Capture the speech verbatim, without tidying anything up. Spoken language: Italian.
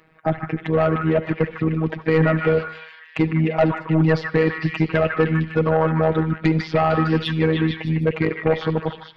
architetturale di applicazioni multitenant, che di alcuni aspetti che caratterizzano il modo di pensare e di agire dei team che possono